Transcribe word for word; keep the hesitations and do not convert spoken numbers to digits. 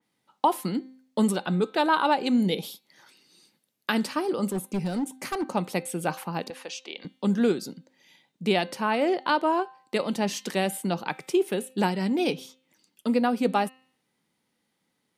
offen, unsere Amygdala aber eben nicht. Ein Teil unseres Gehirns kann komplexe Sachverhalte verstehen und lösen. Der Teil aber, der unter Stress noch aktiv ist, leider nicht. Und genau hier beißt